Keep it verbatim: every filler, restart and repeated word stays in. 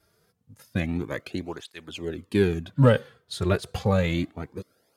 thing that that keyboardist did was really good. Right. So let's play like the